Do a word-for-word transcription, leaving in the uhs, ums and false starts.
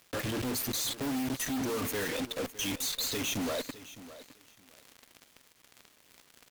It was the sporty two-door variant of Jeep's station wagon.